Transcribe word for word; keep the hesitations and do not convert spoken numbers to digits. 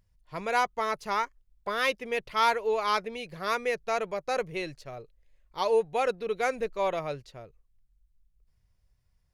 हमरा पाछाँ पाँतिमे ठाढ़ ओ आदमी घामे तरबतर भेल छल आ ओ बड़ दुर्गन्ध कऽ रहल छल।